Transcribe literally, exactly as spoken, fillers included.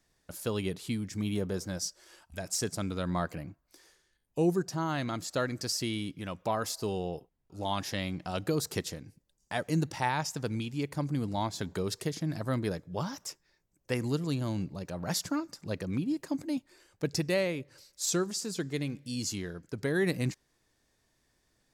affiliate, huge media business that sits under their marketing. Over time, I'm starting to see, you know, Barstool launching a ghost kitchen. In the past, if a media company would launch a ghost kitchen, everyone would be like, what? They literally own like a restaurant, like a media company? But today, services are getting easier. The barrier to entry